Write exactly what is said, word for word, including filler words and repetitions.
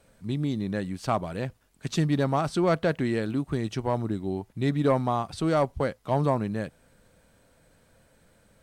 မိမိအနေနဲ့ယူဆပါတယ်ကချင်ပြည်နယ်မှာအစိုးရတပ်တွေရဲ့လူခွင့်ချိုးဖောက်မှုတွေကိုနေပြည်တော်မှာအစိုးရအဖွဲ့ခေါင်းဆောင်တွေနဲ့